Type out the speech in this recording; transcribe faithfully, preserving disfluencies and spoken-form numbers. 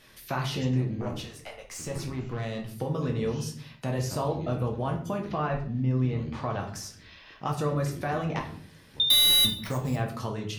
fashion, watches, and accessory brand for millennials that has sold over one point five million products. After almost failing out, dropping out of college,